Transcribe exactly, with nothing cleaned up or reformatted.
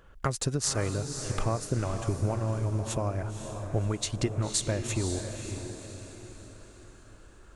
As to the sailor, he passed the night with one eye on the fire, on which he did not spare fuel.